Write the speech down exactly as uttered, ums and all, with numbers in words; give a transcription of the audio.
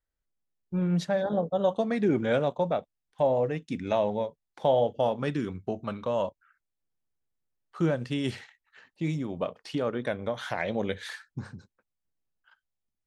อืมใช่แล้วเราก็เราก็ไม่ดื่มเลยแล้วเราก็แบบพอได้กลิ่นเราก็พอพอไม่ดื่มปุ๊บมันก็เพื่อนที่ที่อยู่แบบเที่ยวด้วยกันก็หายหมดเลย